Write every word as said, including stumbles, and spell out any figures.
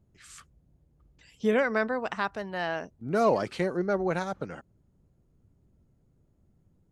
You don't remember what happened to... No, I can't remember what happened to her.